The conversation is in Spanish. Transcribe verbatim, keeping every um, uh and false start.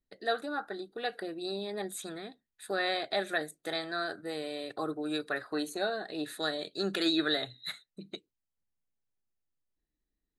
La última película que vi en el cine fue el reestreno de Orgullo y Prejuicio y fue increíble.